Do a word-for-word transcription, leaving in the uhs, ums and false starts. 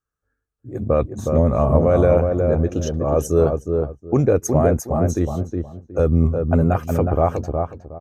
In Bad Neuenahr-Ahrweiler in der Mittelstraße hundertzweiundzwanzig ähm, eine Nacht verbracht.